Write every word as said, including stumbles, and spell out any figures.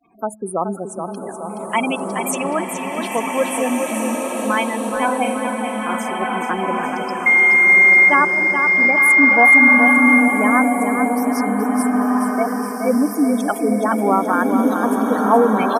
was Besonderes. Eine Meditation, die ich vor kurzem meinen Ausführungen angeleitet habe. Gab, gab die letzten Wochen, Wochen, Jahre, Jahre zu nutzen. Wir müssen nicht auf den Januar warten, also graue Nächte.